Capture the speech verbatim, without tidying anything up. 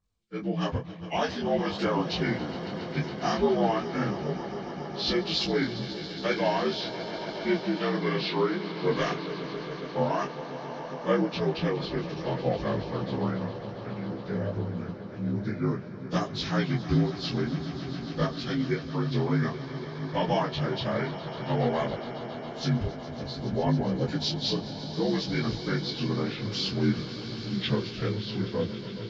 It will happen. I can almost guarantee if Abba right now said to Sweden, hey guys, fiftieth anniversary, we're back. Alright? They would tell Taylor Swift to fuck off out of Friends Arena, and you would get Abba in there, and you would get your... That's how you do it, Sweden. That's how you get Friends Arena. Bye-bye, Tay-Tay. Hello, Abba. Simple. That's the one way. Like, it's, it's, it's always been an offense to the nation of Sweden. You chose Taylor Swift over